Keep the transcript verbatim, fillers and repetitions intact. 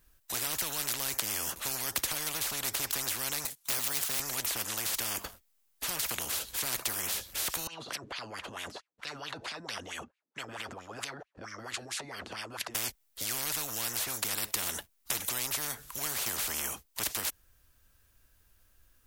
Without the ones like you, who work tirelessly to keep things running, everything would suddenly stop. Hospitals, factories, schools, and power plants. They want to power you. You're the ones who get it done. At Grainger, we're here for you. With